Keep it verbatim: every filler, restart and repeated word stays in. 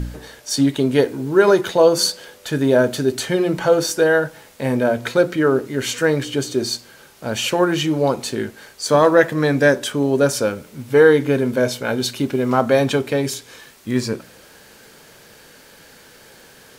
So you can get really close to the uh, to the tuning post there and uh, clip your your strings just as uh, short as you want to. So I recommend that tool. That's a very good investment. I just keep it in my banjo case, use it.